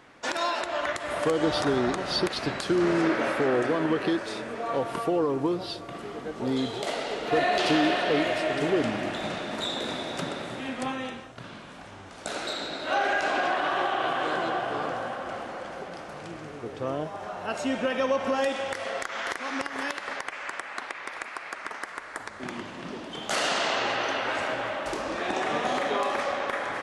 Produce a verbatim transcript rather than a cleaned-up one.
Ferguslie six to two for one wicket of four overs, need twenty-eight to win. Retire. That's you, Gregor, well played. Come on, mate.